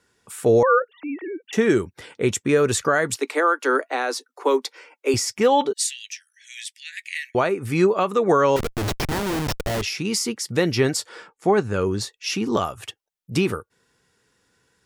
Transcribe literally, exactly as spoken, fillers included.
For season two, H B O describes the character as, quote, a skilled soldier whose black and white view of the world is challenged as she seeks vengeance for those she loved. Deaver.